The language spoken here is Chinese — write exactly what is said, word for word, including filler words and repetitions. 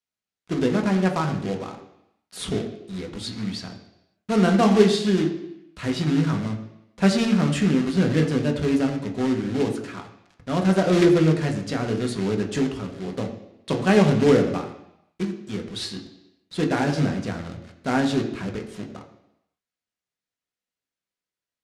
对不对？那它应该发很多吧？错，也不是玉山。那难道会是台新银行吗？台新银行去年不是很认真的在推一张狗狗 Rewards 卡，然后他在二月份又开始加了这所谓的揪团活动，总该有很多人吧？诶，也不是。所以答案是哪一家呢？答案是台北富邦。